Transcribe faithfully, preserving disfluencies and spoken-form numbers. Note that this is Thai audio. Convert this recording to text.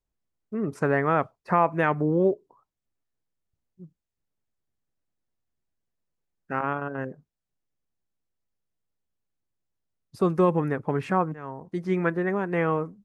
อืมแสดงว่าแบบชอบแนวบู๊ได้ส่วนตัวผมเนี่ยผมชอบแนวจริงๆมันจะเรียกว่าแนว